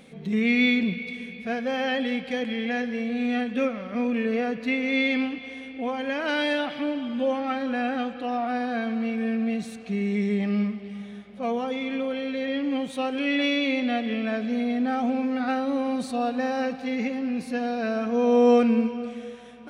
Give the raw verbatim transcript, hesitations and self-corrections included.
الدين فذلك الذي يدع اليتيم ولا يحض على طعام المسكين فويل للمصلين الذين هم عن صلاتهم ساهون